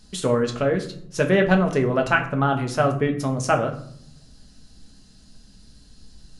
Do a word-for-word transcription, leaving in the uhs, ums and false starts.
Store is closed. Severe penalty will attack the man who sells boots on the Sabbath.